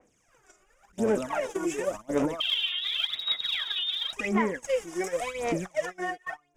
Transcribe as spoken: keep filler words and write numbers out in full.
He's gonna stay here. He's gonna, he's gonna bring you